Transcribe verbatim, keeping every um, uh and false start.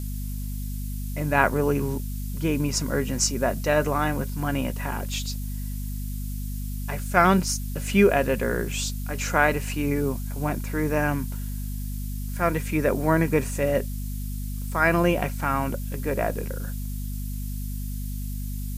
And that really gave me some urgency, that deadline with money attached. I found a few editors. I tried a few. I went through them, found a few that weren't a good fit. Finally, I found a good editor.